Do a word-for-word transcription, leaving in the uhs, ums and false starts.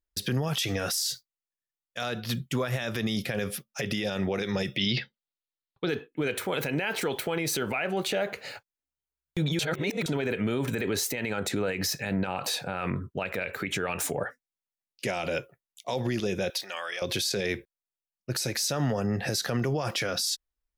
has been watching us. Uh, do, do I have any kind of idea on what it might be? With a with a, tw- with a natural twenty survival check, you, you made things in the way that it moved, that it was standing on two legs and not um, like a creature on four. Got it. I'll relay that to Nari. I'll just say, looks like someone has come to watch us.